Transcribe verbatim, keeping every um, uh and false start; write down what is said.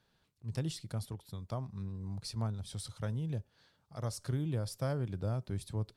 металлические конструкции, но там максимально все сохранили, раскрыли, оставили, да, то есть вот